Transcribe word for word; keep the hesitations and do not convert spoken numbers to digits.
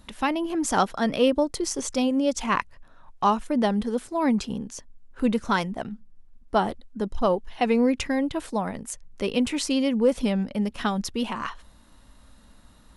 finding himself unable to sustain the attack, offered them to the Florentines, who declined them. But the Pope, having returned to Florence, they interceded with him in the Count's behalf.